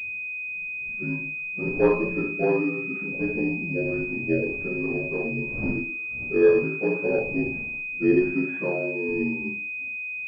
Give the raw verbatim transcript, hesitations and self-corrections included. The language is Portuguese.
Sim. No quarto você pode, você se encontra um momento bom, você ainda não está muito, é, a gente pode falar, putz, esses são